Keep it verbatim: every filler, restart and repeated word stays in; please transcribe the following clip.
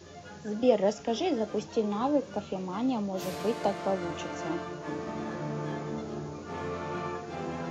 Сбер, расскажи, запусти навык кофемания, может быть так получится.